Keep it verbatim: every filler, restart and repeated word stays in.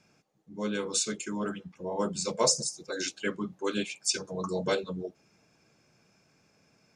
Более высокий уровень правовой безопасности также требует более эффективного глобального опыта.